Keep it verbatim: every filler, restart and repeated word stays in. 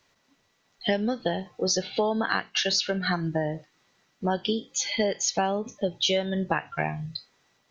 Her mother was a former actress from Hamburg, Margit Herzfeld of German background.